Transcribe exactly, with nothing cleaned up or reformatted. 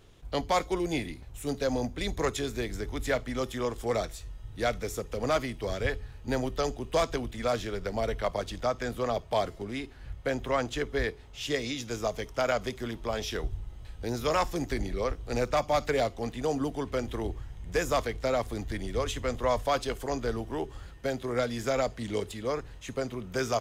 În Parcul Unirii suntem în plin proces de execuție a piloților furați, iar de săptămâna viitoare ne mutăm cu toate utilajele de mare capacitate în zona parcului pentru a începe și aici dezafectarea vechiului planșeu. În zona fântânilor, în etapa a treia, continuăm lucrul pentru dezafectarea fântânilor și pentru a face front de lucru pentru realizarea piloților și pentru dezafectarea